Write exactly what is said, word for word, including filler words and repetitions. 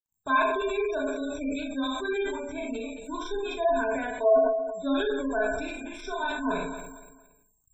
পার্কিংয়ের চত্বর থেকে জঙ্গলের মধ্যে দিয়ে দুশো মিটার হাঁটার পর জলপ্রপাতটি দৃশ্যমান হয়।